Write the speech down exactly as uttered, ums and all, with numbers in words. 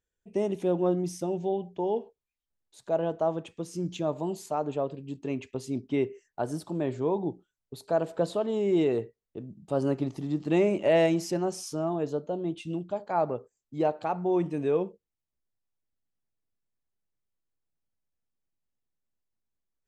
Ele fez alguma missão, voltou. Os caras já tava, tipo assim, tinham avançado já o trilho de trem, tipo assim, porque às vezes como é jogo, os caras ficam só ali eh, fazendo aquele trilho de trem, é encenação, exatamente, nunca acaba. E acabou, entendeu?